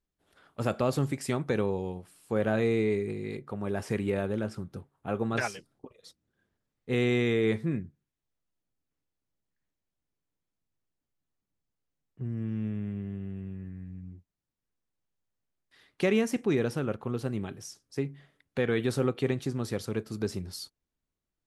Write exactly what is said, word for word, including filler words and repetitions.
O sea, todas son ficción, pero fuera de como de la seriedad del asunto. Algo más Dale. curioso. Eh, hmm, mm, ¿Qué harías si pudieras hablar con los animales? ¿Sí? Pero ellos solo quieren chismosear sobre tus vecinos.